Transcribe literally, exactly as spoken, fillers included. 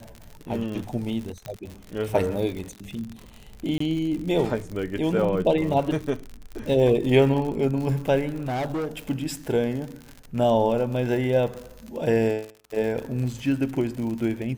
rádio hum. de comida, sabe? Uhum. Faz nuggets, enfim. E, meu, Faz nuggets eu não é reparei ótimo. nada. É, e eu não, eu não reparei em nada, tipo, de estranho na hora, mas aí, a, é, é, uns dias depois do, do evento,